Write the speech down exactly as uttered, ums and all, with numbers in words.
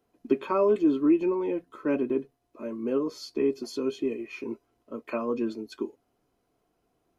The college is regionally accredited by Middle States Association of Colleges and Schools.